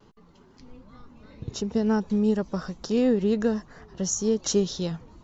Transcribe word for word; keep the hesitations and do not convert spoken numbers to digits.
чемпионат мира по хоккею рига россия чехия